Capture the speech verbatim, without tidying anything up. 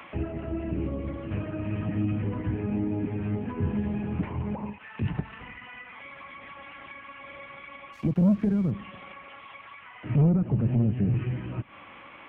Lo tenéis esperado. Nueva Coca-Cola Cero.